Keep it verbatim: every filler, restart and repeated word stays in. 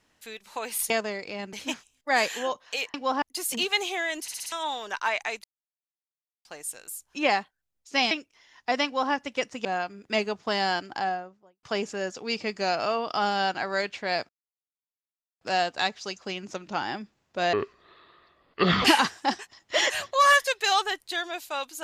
food poisoning. Together and right. Well, it, we'll have just even here in town, I, I places. Yeah, same. I think, I think we'll have to get together a mega plan of like places we could go on a road trip that's actually clean sometime. But we'll have to build a germaphobe